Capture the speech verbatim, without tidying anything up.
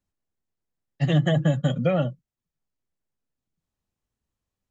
Değil mi?